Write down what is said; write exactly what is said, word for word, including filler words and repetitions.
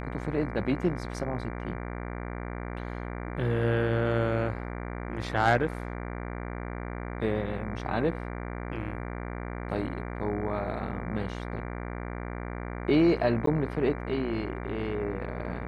صوته فرقة ذا بيتلز في سبعة وستين. أه مش عارف. آه مش عارف. مم. طيب هو ماشي. طيب ايه ألبوم لفرقة ايه, إيه